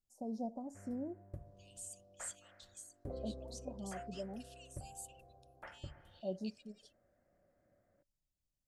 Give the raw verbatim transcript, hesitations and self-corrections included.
Isso aí já tá assim. É muito rápido, né? É difícil.